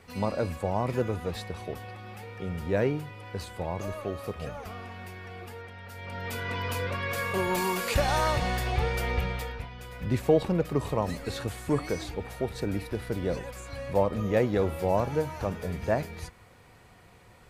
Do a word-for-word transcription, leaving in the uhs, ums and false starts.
maar 'n waardebewuste God. En jy is waardevol vir hom. Die volgende program is gefokus op God se liefde vir jou, waarin jy jou waarde kan ontdek